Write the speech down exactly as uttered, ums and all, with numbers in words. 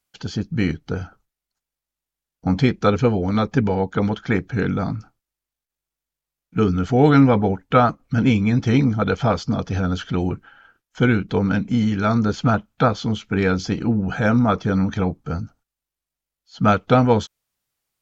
efter sitt byte. Hon tittade förvånat tillbaka mot klipphyllan. Lunnefågeln var borta, men ingenting hade fastnat i hennes klor, förutom en ilande smärta som spred sig ohämmat genom kroppen. Smärtan var